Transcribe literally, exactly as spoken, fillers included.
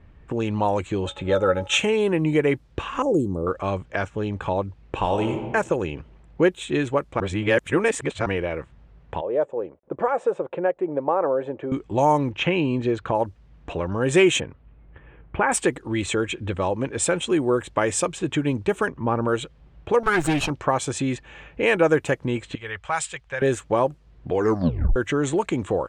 ethylene molecules together in a chain, and you get a polymer of ethylene called polyethylene, which is what plastic gets made out of, polyethylene. The process of connecting the monomers into long chains is called polymerization. Plastic research development essentially works by substituting different monomers, polymerization processes, and other techniques to get a plastic that is, well, what researchers looking for.